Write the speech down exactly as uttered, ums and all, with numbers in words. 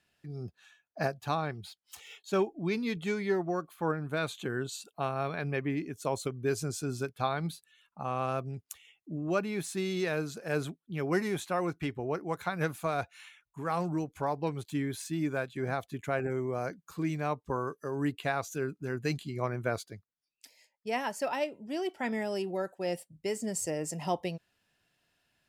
at times. So when you do your work for investors, uh, and maybe it's also businesses at times, um, what do you see as, as you know, where do you start with people? What what kind of uh, ground rule problems do you see that you have to try to uh, clean up or, or recast their, their thinking on investing? Yeah, so I really primarily work with businesses and helping